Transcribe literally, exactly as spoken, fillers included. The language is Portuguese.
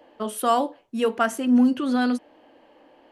ao sol e eu passei muitos anos